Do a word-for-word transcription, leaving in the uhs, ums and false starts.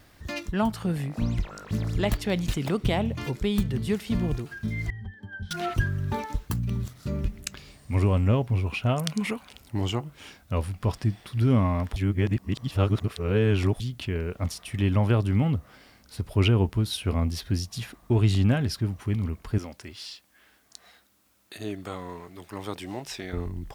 L'entrevue. L'actualité locale au pays de Dieulefit-Bourdeaux. Bonjour Anne-Laure, bonjour Charles. Bonjour. Bonjour. Alors vous portez tous deux un projet juridique intitulé L'envers du monde. Ce projet repose sur un dispositif original. Est-ce que vous pouvez nous le présenter ? Eh ben, donc L'envers du monde, c'est un